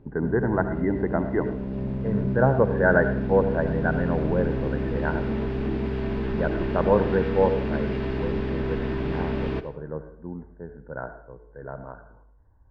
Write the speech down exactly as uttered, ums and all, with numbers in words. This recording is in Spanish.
Entender en la siguiente canción. Entrándose a la esposa en el ameno huerto del verano, y a su sabor reposa el sueño resignado sobre los dulces brazos de la mano.